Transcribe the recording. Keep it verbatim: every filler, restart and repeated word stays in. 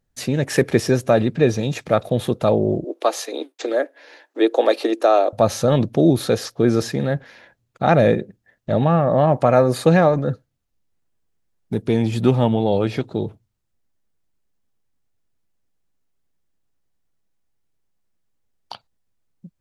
Medicina que você precisa estar ali presente para consultar o, o paciente, né? Ver como é que ele tá passando, pulso, essas coisas assim, né? Cara, é, é uma, uma parada surreal, né? Depende do ramo, lógico.